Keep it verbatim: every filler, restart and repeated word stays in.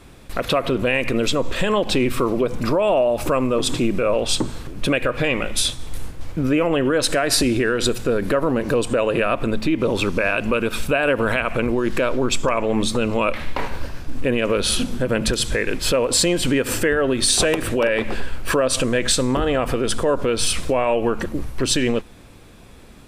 I've talked to the bank, and there's no penalty for withdrawal from those T-bills to make our payments. The only risk I see here is if the government goes belly up and the T-bills are bad, but if that ever happened, we've got worse problems than what any of us have anticipated. So it seems to be a fairly safe way for us to make some money off of this corpus while we're proceeding with